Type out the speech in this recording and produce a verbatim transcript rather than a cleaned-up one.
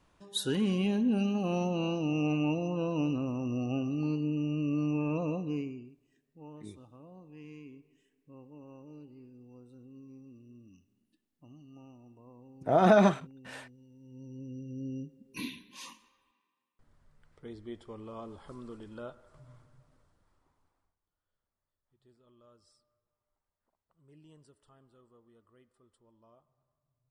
Ah. Praise be to Allah, Alhamdulillah. It is Allah's millions of times over we are grateful to Allah